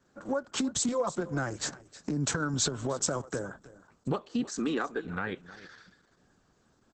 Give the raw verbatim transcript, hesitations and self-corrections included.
what keeps you up at night in terms of what's out there? What keeps me up at night?